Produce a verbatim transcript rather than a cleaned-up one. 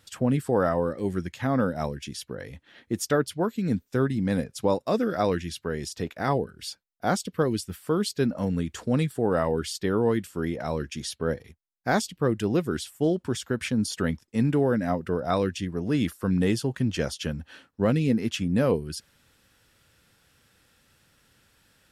twenty-four hour over-the-counter allergy spray. It starts working in thirty minutes, while other allergy sprays take hours. Astepro is the first and only twenty-four hour steroid-free allergy spray. Astepro delivers full prescription-strength indoor and outdoor allergy relief from nasal congestion, runny and itchy nose,